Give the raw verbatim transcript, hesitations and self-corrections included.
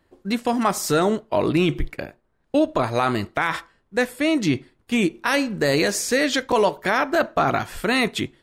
de formação olímpica. O parlamentar defende que a ideia seja colocada para a frente